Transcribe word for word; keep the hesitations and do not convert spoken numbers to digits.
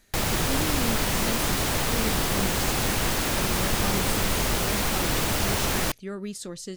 Your resources